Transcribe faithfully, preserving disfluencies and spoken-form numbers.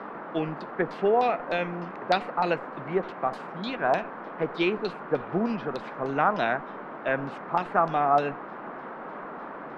Und bevor ähm, das alles wird passieren, hat Jesus den Wunsch oder das Verlangen, ähm, das Passamahl